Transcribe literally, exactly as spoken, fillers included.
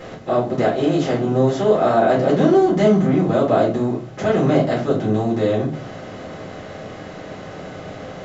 uh, their age, I don't know. So uh, I, I don't know them really well, but I do try to make an effort to know them.